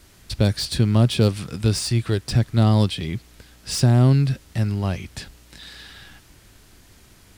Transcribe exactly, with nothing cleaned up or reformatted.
aspects to much of the secret technology: sound and light.